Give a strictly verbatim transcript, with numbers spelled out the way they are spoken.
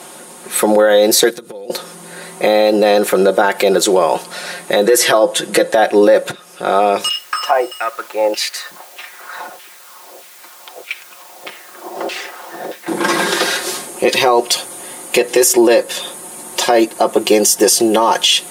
from where I insert the bolt, and then from the back end as well. And this helped get that lip uh, tight up against it helped get this lip tight up against this notch